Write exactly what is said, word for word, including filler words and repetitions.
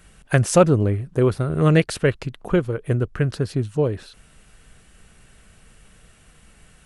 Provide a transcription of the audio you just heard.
And suddenly there was an unexpected quiver in the princess's voice.